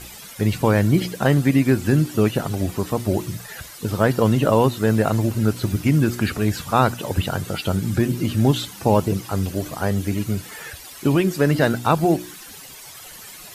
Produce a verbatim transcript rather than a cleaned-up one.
Wenn ich vorher nicht einwillige, sind solche Anrufe verboten. Es reicht auch nicht aus, wenn der Anrufende zu Beginn des Gesprächs fragt, ob ich einverstanden bin. Ich muss vor dem Anruf einwilligen. Übrigens, wenn ich ein Abo